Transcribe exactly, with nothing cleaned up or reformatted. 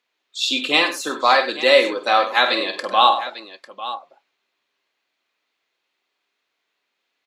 She can't survive a day without having a kebab. Having a kebab.